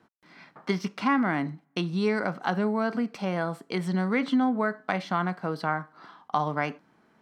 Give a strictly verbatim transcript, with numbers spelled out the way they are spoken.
The Decameron, A Year of Otherworldly Tales, is an original work by Shauna Kozar. All right.